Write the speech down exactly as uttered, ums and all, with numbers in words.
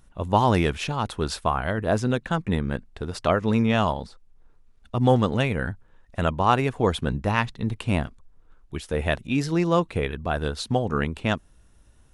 A volley of shots was fired as an accompaniment to the startling yells. A moment later, and a body of horsemen dashed into camp, which they had easily located by the smoldering camp.